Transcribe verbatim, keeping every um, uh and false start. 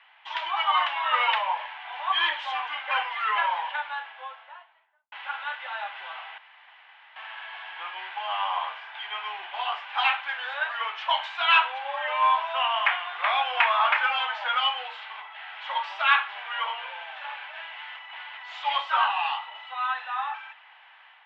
İlk şutunda vuruyor. Mükemmel bir gol. Mükemmel bir ayak bu ara. İnanılmaz. İnanılmaz. Tertemiz vuruyor. Çok sert vuruyor. Bravo. Ercan abi selam olsun. Çok sert vuruyor. Sosa. Sosa'yla